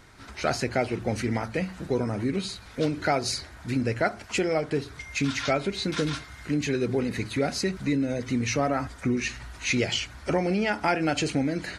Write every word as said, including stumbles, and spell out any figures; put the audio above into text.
șase cazuri confirmate cu coronavirus, un caz vindecat, celelalte cinci cazuri sunt în clinicile de boli infecțioase din Timișoara, Cluj și Iași. România are în acest moment